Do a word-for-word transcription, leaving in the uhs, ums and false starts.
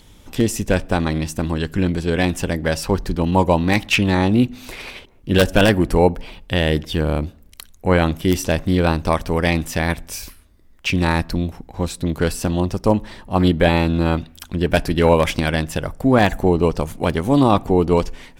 készítettem, megnéztem, hogy a különböző rendszerekben ezt hogy tudom magam megcsinálni, illetve legutóbb egy ö, olyan készlet nyilvántartó rendszert csináltunk, hoztunk össze, mondhatom, amiben ö, ugye be tudja olvasni a rendszer a kú er kódot, a, vagy a vonalkódot,